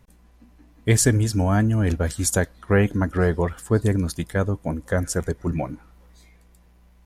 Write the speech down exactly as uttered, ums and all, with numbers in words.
Ese mismo año el bajista Craig MacGregor fue diagnosticado con cáncer de pulmón.